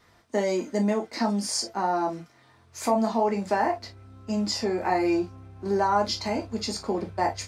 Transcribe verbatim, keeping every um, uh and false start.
The, the milk comes um, from the holding vat into a large tank, which is called a batch